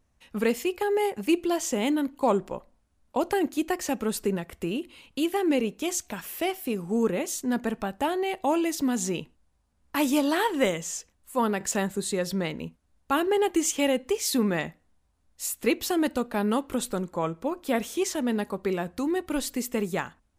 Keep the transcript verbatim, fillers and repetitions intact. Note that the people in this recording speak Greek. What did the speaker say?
Βρεθήκαμε δίπλα σε έναν κόλπο. Όταν κοίταξα προς την ακτή, είδα μερικές καφέ φιγούρες να περπατάνε όλες μαζί. «Αγελάδες!» φώναξα ενθουσιασμένη. «Πάμε να τις χαιρετήσουμε!» Στρίψαμε το κανό προς τον κόλπο και αρχίσαμε να κοπηλατούμε προς τη στεριά.